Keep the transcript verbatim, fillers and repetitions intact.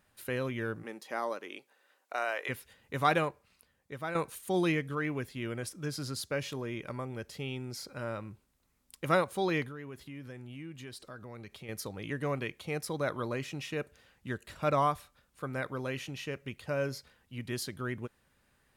failure mentality. Uh, if if I don't if I don't fully agree with you, and this, this is especially among the teens, um, if I don't fully agree with you, then you just are going to cancel me. You're going to cancel that relationship. You're cut off from that relationship because you disagreed with.